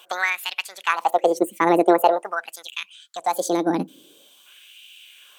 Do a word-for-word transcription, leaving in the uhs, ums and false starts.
Tem uma série pra te indicar, né? Faz tempo que a gente não se fala, mas eu tenho uma série muito boa pra te indicar, que eu tô assistindo agora.